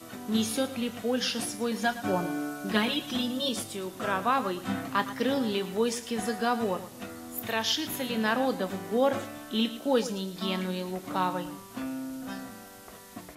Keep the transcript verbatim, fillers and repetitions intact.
Несет ли Польша свой закон? Горит ли местью кровавой? Открыл ли в войске заговор? Страшится ли народов гор или козней Генуи лукавой?